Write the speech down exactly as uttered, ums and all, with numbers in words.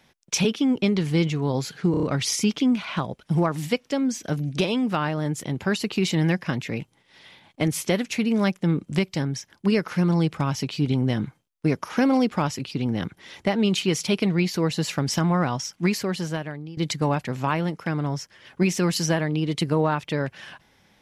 taking individuals who are seeking help, who are victims of gang violence and persecution in their country, instead of treating like them victims, we are criminally prosecuting them. We are criminally prosecuting them. That means she has taken resources from somewhere else, resources that are needed to go after violent criminals, resources that are needed to go after